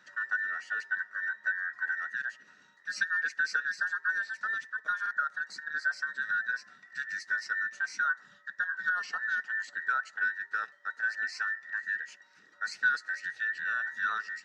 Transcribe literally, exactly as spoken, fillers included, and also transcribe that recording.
Segundo especialistas, é justamente por causa da flexibilização de redes de distância nutricional e pelo relaxamento nos cuidados para evitar a transmissão do vírus. As festas de fim de ano, viagens